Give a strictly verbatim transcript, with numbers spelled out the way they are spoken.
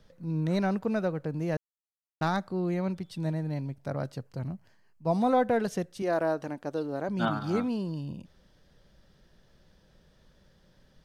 నేను అనుకున్నది ఒకటి ఉంది, నాకు ఏమనిపించింది అనేది నేను మీకు తర్వాత చెప్తాను. బొమ్మలాటాళ్ళ సెర్చి ఆరాధన కథ ద్వారా మీరు ఏమి